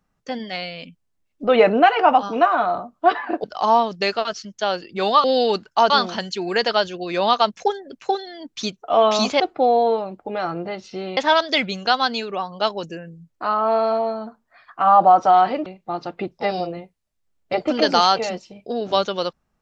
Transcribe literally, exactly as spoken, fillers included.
됐네. 너 옛날에 아, 가봤구나. 어, 아, 내가 진짜 영화, 오, 아, 영화관 응. 간지 오래돼가지고 영화관 폰, 폰 빛, 어, 빛에 휴대폰 보면 안 되지. 사람들 민감한 이유로 안 가거든. 아, 아, 맞아. 핸, 맞아. 빛 어, 때문에. 어, 근데 에티켓을 나 진, 지켜야지. 오, 응. 맞아, 맞아.